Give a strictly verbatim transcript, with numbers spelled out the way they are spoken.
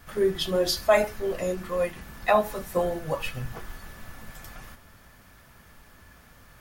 Krug's most faithful android, Alpha Thor Watchman.